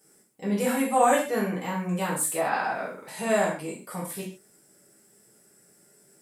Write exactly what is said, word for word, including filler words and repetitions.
Men det har ju varit en, en ganska hög konflikt